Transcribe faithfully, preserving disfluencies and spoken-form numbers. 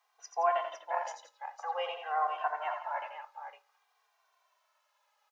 was bored and depressed, awaiting her own coming out party.